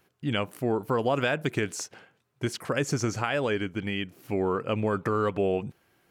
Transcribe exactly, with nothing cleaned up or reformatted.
you know, for, for a lot of advocates, this crisis has highlighted the need for a more durable